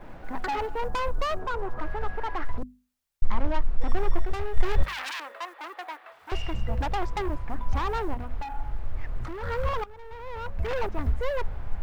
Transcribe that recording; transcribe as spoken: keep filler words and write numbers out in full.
と赤狩り先輩センターにしたその姿。あれや、そこの黒板に座ったもしかしてまた押したんですか？しゃあないやろ。その反応はやめろよ。つーなちゃん、つーな。